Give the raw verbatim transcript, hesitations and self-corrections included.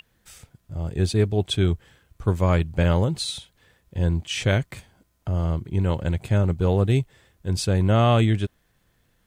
uh, is able to provide balance and check, um, you know, and accountability, and say, no, you're just